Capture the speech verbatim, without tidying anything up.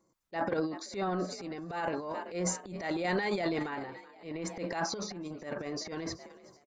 La producción, sin embargo, es italiana y alemana, en este caso sin intervenciones